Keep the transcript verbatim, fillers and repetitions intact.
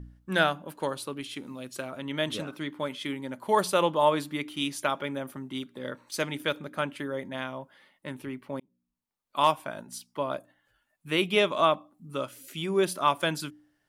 No, of course, they'll be shooting lights out. And you mentioned yeah. the three-point shooting, and of course that'll always be a key, stopping them from deep. They're seventy-fifth in the country right now in three-point offense, but they give up the fewest offensive